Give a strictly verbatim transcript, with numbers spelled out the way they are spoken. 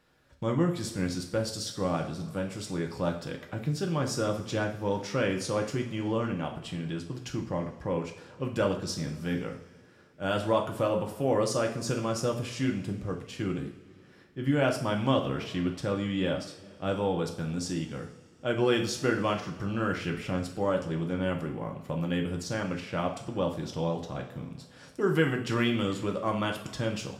My work experience is best described as adventurously eclectic. I consider myself a jack of all trades, so I treat new learning opportunities with a two-pronged approach of delicacy and vigor. As Rockefeller before us, I consider myself a student in perpetuity. If you ask my mother, she would tell you yes, I've always been this eager. I believe the spirit of entrepreneurship shines brightly within everyone, from the neighborhood sandwich shop to the wealthiest oil tycoons. There are vivid dreamers with unmatched potential.